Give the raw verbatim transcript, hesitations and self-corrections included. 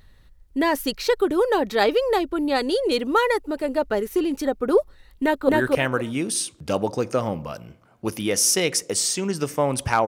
నా శిక్షకుడు నా డ్రైవింగ్ నైపుణ్యాన్ని నిర్మాణాత్మకంగా పరిశీలించినప్పుడు నాకు నాకు